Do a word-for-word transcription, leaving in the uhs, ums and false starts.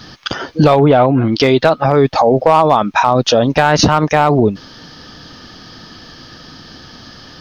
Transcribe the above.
老友唔記得去土瓜灣炮仗街參加活